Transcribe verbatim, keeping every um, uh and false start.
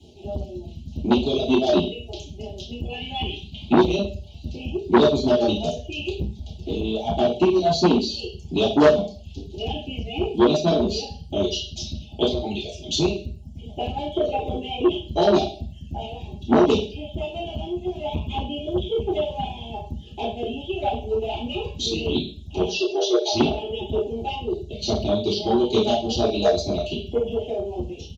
Nicola Pivari. Muy bien. Gracias, Margarita. Eh, a partir de las seis, ¿de acuerdo? Buenas tardes. Adiós. Otra comunicación, ¿sí? Hola. Muy bien. Sí, por supuesto que sí. Exactamente, supongo que Carlos Aguilar están aquí.